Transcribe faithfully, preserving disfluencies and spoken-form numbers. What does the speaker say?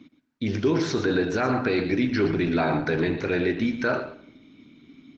Il dorso delle zampe è grigio brillante mentre le dita